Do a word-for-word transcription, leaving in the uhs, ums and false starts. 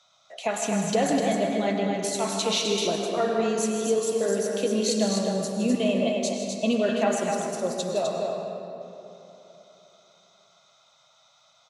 Calcium doesn't end up landing in soft tissues like arteries, heel spurs, kidney stones, you name it, anywhere calcium is not supposed to go.